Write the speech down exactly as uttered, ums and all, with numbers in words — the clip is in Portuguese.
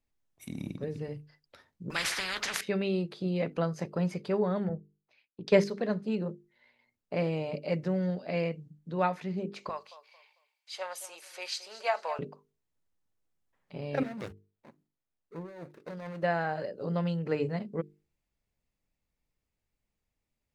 Pois E é. Mas tem outro filme que é plano sequência que eu amo e que é super antigo, é é de um é do Alfred Hitchcock, chama-se Festim Diabólico. É caramba! Rope, o nome da o nome em inglês, né?